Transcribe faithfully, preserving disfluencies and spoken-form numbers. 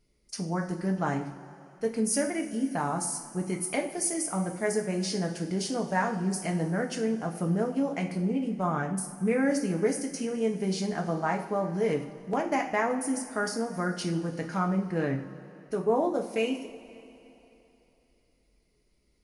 toward the good life. The conservative ethos, with its emphasis on the preservation of traditional values and the nurturing of familial and community bonds, mirrors the Aristotelian vision of a life well lived, one that balances personal virtue with the common good. The role of faith